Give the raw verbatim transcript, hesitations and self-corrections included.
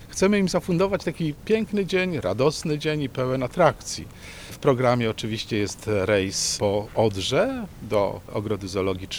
Chcemy im zafundować taki piękny dzień, radosny dzień i pełen atrakcji. W programie oczywiście jest rejs po Odrze do Ogrodu Zoologicznego.